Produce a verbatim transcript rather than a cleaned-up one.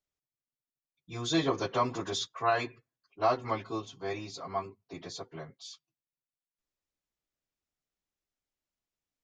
Usage of the term to describe large molecules varies among the disciplines.